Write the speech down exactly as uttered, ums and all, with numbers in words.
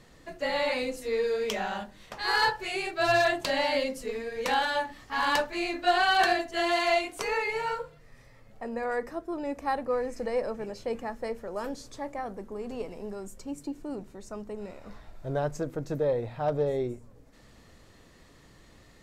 Birthday to ya, happy birthday to ya, happy birthday to you. And there are a couple of new categories today over in the Shea Cafe for lunch. Check out the Glady and Ingo's Tasty Food for something new. And that's it for today. Have a